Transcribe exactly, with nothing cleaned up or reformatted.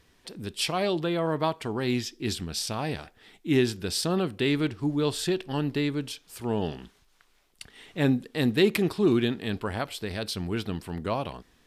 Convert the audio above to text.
The child they are about to raise is Messiah, is the son of David who will sit on David's throne. And, and they conclude, and, and perhaps they had some wisdom from God on,